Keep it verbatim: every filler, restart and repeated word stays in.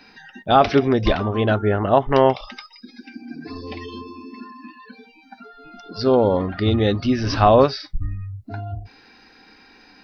Ja, pflücken wir die Amarena-Beeren auch noch. So, gehen wir in dieses Haus.